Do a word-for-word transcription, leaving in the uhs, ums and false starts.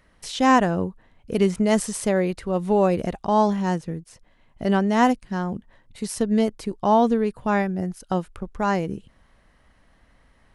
shadow, it is necessary to avoid at all hazards, and on that account to submit to all the requirements of propriety.